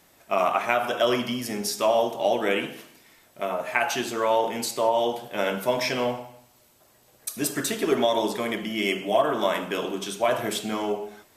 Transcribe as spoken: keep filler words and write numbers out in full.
Uh, I have the L E Ds installed already. Uh, hatches are all installed and functional. This particular model is going to be a waterline build, which is why there's no